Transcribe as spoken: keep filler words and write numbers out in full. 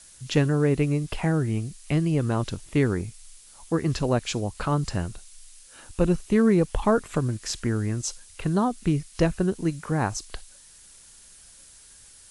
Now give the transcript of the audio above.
generating and carrying any amount of theory or intellectual content, but a theory apart from experience cannot be definitely grasped.